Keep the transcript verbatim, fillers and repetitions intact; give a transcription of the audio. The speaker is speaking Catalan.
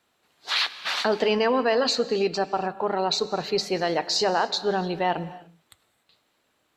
El trineu a vela s'utilitza per recórrer la superfície de llacs gelats durant l'hivern.